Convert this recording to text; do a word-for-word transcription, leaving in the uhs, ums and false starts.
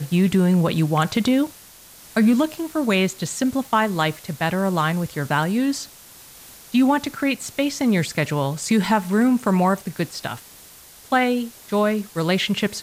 you doing what you want to do? Are you looking for ways to simplify life to better align with your values? Do you want to create space in your schedule so you have room for more of the good stuff? Play, joy, relationships,